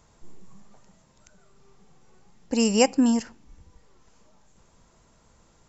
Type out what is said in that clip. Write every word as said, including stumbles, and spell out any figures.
привет мир